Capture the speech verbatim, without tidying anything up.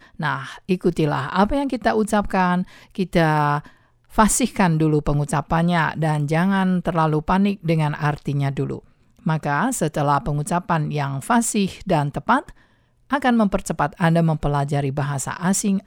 Nah, ikutilah apa yang kita ucapkan, kita fasihkan dulu pengucapannya dan jangan terlalu panik dengan artinya dulu. Maka setelah pengucapan yang fasih dan tepat, akan mempercepat Anda mempelajari bahasa asing